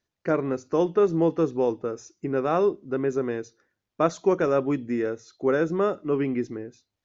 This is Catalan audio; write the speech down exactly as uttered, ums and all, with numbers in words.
Carnestoltes moltes voltes, i Nadal de mes a mes, Pasqua cada vuit dies, Quaresma no vinguis més.